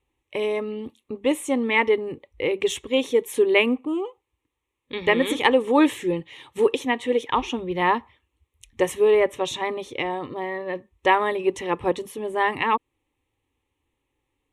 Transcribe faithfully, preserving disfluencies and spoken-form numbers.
ähm, ein bisschen mehr den äh, Gespräche zu lenken, mhm. damit sich alle wohlfühlen. Wo ich natürlich auch schon wieder, das würde jetzt wahrscheinlich äh, meine damalige Therapeutin zu mir sagen, ah,